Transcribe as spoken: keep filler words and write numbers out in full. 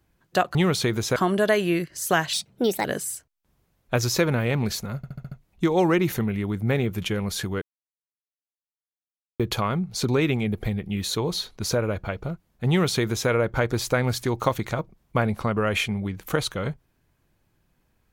dot com. You receive the com.au slash newsletters. As a seven a m listener, you're already familiar with many of the journalists who work at Time, so leading independent news source, the Saturday Paper, and you receive the Saturday Paper's stainless steel coffee cup, made in collaboration with Fresco,